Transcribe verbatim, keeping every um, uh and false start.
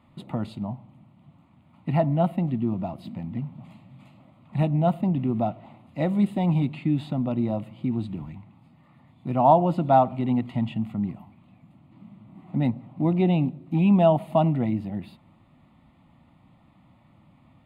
It was personal. It had nothing to do about spending. It had nothing to do about everything he accused somebody of he was doing. It all was about getting attention from you. I mean, we're getting email fundraisers